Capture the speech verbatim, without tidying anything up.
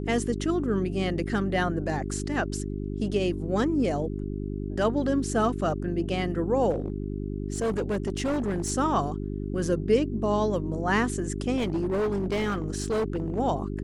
As the children began to come down the back steps, he gave one yelp, doubled himself up, and began to roll, so that what the children saw was a big ball of molasses candy rolling down the sloping walk.